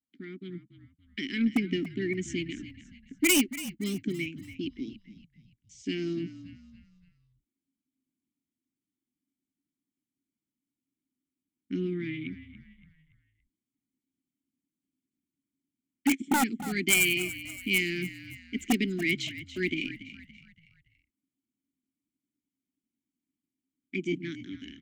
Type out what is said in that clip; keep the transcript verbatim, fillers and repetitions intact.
problem. I don't think that they're going to say no. Pretty welcoming people. So, alright. For a day, yeah. It's given rich for a day. I did not know that.